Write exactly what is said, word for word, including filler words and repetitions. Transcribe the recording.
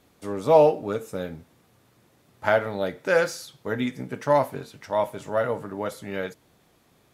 As a result, with a pattern like this, where do you think the trough is? The trough is right over the western United States.